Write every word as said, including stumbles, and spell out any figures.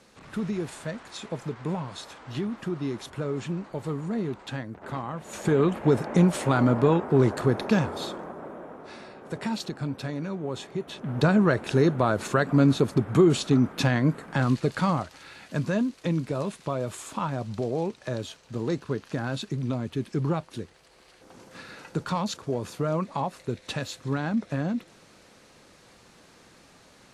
to the effects of the blast due to the explosion of a rail tank car filled with inflammable liquid gas. The castor container was hit directly by fragments of the bursting tank and the car, and then engulfed by a fireball as the liquid gas ignited abruptly. The cask was thrown off the test ramp and